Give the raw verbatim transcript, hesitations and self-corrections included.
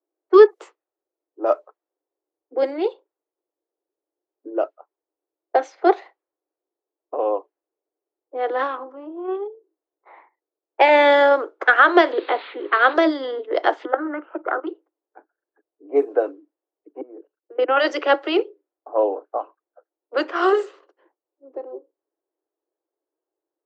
توت. لأ. بُني؟ لأ. أصفر؟ آه. يا لهوي! آمم عمل أف عمل أفلام نجحت أوي؟ جدًا، كتير. ليوناردو دي كابريو؟ هو صح. بتهزر!